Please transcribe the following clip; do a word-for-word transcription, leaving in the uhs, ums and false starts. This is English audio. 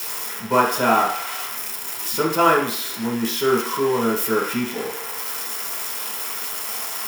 But uh, sometimes when you serve cruel and unfair people,